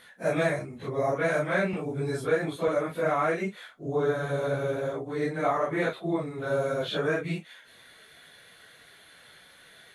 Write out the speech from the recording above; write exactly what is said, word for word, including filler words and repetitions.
أمان، تبقى العربية أمان، وبالنسبة لي مستوى الأمان فيها عالي، و وإن العربية تكون شبابي.